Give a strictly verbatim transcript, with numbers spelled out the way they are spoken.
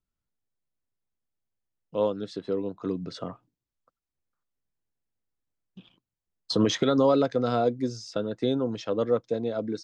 اه نفسي في يورجن كلوب بصراحة. بس المشكلة ان هو قال لك انا هأجز سنتين ومش هدرب تاني قبل